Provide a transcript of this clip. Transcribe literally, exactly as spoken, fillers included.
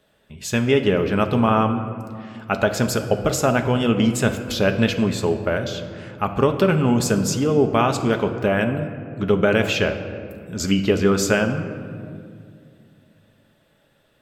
Jsem věděl, že na to mám, a tak jsem se o prsa naklonil více vpřed než můj soupeř a protrhnul jsem cílovou pásku jako ten, kdo bere vše. Zvítězil jsem